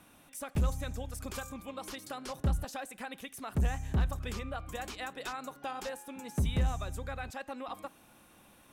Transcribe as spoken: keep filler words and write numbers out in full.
Sag, klaust dir ein totes Konzept und wunderst dich dann noch, dass der Scheiße keine Klicks macht, hä? Einfach behindert, wär die R B A noch da, wärst du nicht hier, weil sogar dein Scheitern nur auf der